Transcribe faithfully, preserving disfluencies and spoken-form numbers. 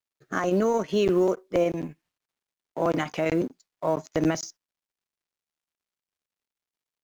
I know he wrote them on account of the mis